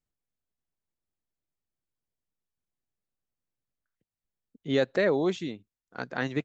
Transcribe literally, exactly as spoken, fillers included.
E até hoje, a, a gente vê